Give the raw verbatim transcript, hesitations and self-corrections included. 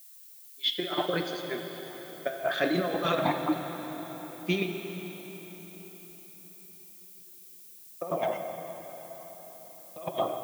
يشتري عقار يستثمره. فخلّيني أوضّح لك حاجة، في طبعًا. طبعًا.